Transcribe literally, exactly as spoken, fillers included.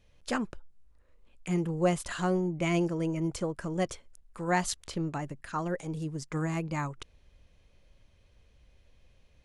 Jump! And West hung dangling until Colette grasped him by the collar and he was dragged out.